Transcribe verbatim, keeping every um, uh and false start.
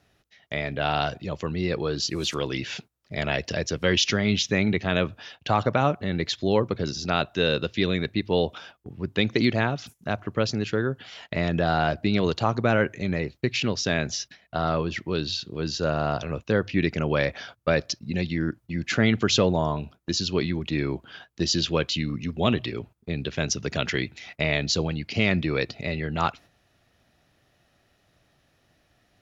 And, uh, you know, for me, it was, it was relief. And I, it's a very strange thing to kind of talk about and explore because it's not the the feeling that people would think that you'd have after pressing the trigger. And uh, being able to talk about it in a fictional sense uh, was was was uh, I don't know, therapeutic in a way. But you know, you you train for so long. This is what you will do. This is what you you want to do in defense of the country. And so when you can do it, and you're not